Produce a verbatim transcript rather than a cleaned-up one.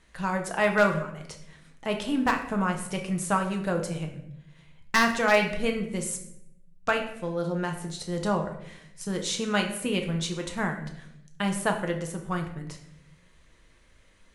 Cards, I wrote on it. I came back for my stick and saw you go to him. After I had pinned this spiteful little message to the door, so that she might see it when she returned, I suffered a disappointment.